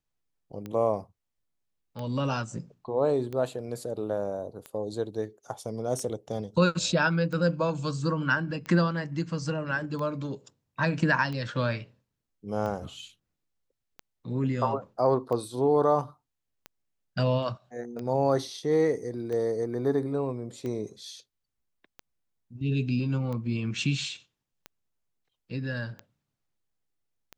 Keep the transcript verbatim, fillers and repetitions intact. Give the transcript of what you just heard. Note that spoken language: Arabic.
والله. والله العظيم. كويس بقى عشان نسأل آه، الفوازير دي أحسن من الأسئلة التانية. خش يا عم انت، طيب بقى فزوره من عندك كده وانا هديك فزوره من عندي برضو، حاجه كده عاليه شويه. ماشي. قول أول يابا. أول فزورة. اه. آه، ما هو الشيء اللي, اللي ليه رجلين وما بيمشيش؟ دي رجلينه ما بيمشيش. ايه ده؟